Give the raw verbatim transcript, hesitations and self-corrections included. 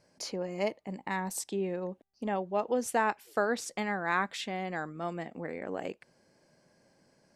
to it and ask you, you know, what was that first interaction or moment where you're like,